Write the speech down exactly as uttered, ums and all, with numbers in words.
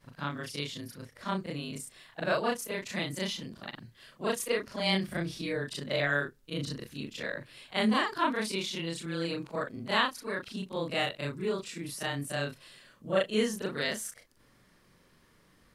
conversations with companies about what's their transition plan, what's their plan from here to there into the future. And that conversation is really important. That's where people get a real true sense of what is the risk,